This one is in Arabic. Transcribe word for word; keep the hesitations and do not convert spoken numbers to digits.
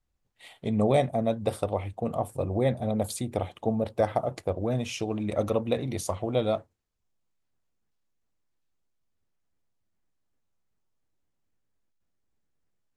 انه وين انا الدخل راح يكون افضل، وين انا نفسيتي راح تكون مرتاحة اكثر، وين الشغل اللي اقرب لإلي، صح ولا لا؟